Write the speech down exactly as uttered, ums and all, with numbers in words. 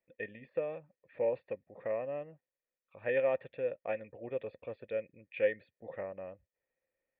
Eliza Foster Buchanan heiratete einen Bruder des Präsidenten James Buchanan.